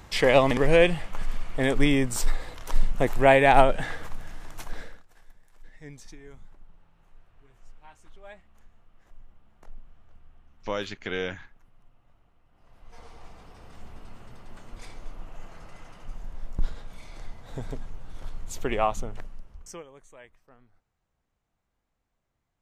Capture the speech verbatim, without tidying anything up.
trail neighborhood, and it leads like right out into this passageway. Pode crer. It's pretty awesome. That's what it looks like from